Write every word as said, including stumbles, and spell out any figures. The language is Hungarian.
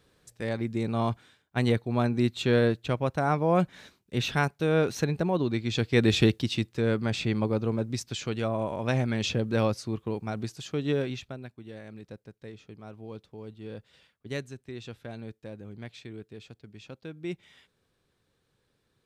el idén a Anjelko Mandic csapatával, és hát szerintem adódik is a kérdés, hogy egy kicsit mesélj magadról, mert biztos, hogy a, a vehemensebb Dehalt szurkolók már biztos, hogy ismernek, ugye említetted te is, hogy már volt, hogy, hogy edzettél is a felnőttel, de hogy megsérültél, stb. stb.